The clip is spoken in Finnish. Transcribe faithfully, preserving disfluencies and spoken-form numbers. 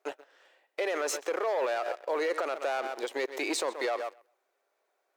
enemmän sitten rooleja. Oli ekana tää, jos miettii isompia